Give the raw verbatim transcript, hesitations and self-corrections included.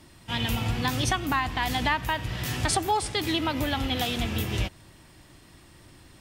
ng isang bata na dapat na supposedly magulang nila yung nagbibigay.